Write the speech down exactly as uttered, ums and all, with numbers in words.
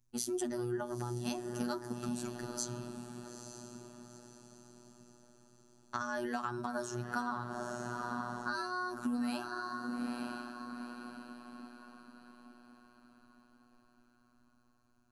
심지어 내가 연락을 많이 해? 걔가 고통스럽겠지. 아, 연락 안 받아주니까. 아, 그러네.